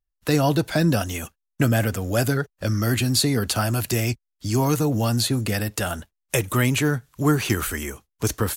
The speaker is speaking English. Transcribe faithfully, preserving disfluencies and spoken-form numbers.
They all depend on you. No matter the weather, emergency, or time of day, you're the ones who get it done. At Grainger, we're here for you with professional